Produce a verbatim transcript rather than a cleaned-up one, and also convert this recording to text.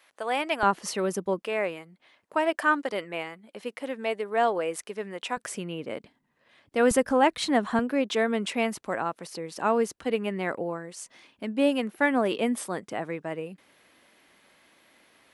The landing officer was a Bulgarian, quite a competent man, if he could have made the railways give him the trucks he needed. There was a collection of hungry German transport officers always putting in their oars and being infernally insolent to everybody.